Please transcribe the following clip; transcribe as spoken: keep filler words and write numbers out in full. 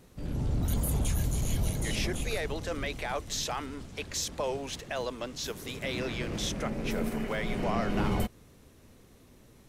You should be able to make out some exposed elements of the alien structure from where you are now.